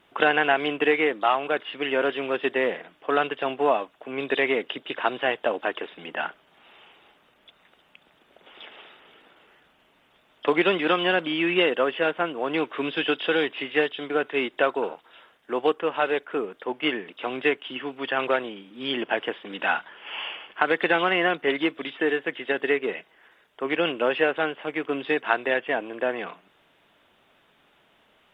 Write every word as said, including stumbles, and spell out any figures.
우크라이나 난민들에게 마음과 집을 열어준 것에 대해 폴란드 정부와 국민들에게 깊이 감사했다고 밝혔습니다. 독일은 유럽연합 이유의 러시아산 원유 금수 조처를 지지할 준비가 돼 있다고 로버트 하베크 독일 경제기후부 장관이 이일 밝혔습니다. 하베크 장관은 이날 벨기에 브뤼셀에서 기자들에게 독일은 러시아산 석유 금수에 반대하지 않는다며